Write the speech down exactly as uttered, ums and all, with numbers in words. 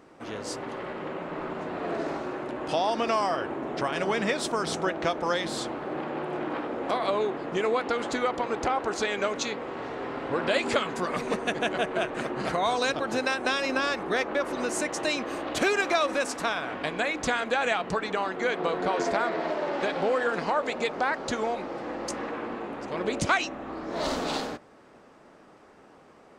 Paul Menard trying to win his first Sprint Cup race. Uh-oh. You know what? Those two up on the top are saying, don't you? Where'd they come from? Carl Edwards in that ninety-nine, Greg Biffle in the sixteen. Two to go this time. And they timed that out pretty darn good, because time that Bowyer and Harvey get back to them, it's going to be tight.